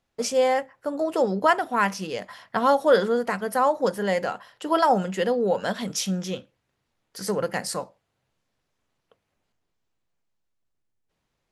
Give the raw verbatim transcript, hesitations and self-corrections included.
一些跟工作无关的话题，然后或者说是打个招呼之类的，就会让我们觉得我们很亲近，这是我的感受。